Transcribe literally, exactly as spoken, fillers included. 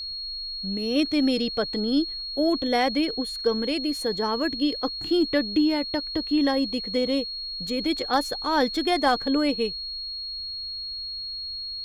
में ते मेरी पत्नी होटलै दे उस कमरे दी सजावट गी अक्खीं टड्डियै टकटकी लाई दिखदे रेह् जेह्‌दे च अस हाल च गै दाखल होए हे।